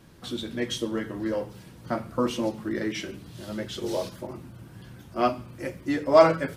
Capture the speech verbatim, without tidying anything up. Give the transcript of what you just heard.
It makes the rig a real kind of personal creation, and it makes it a lot of fun. Uh, it, it, a lot of if